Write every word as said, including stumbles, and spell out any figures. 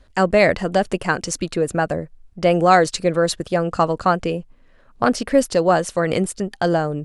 Albert had left the Count to speak to his mother, Danglars to converse with young Cavalcanti. Monte Cristo was for an instant alone.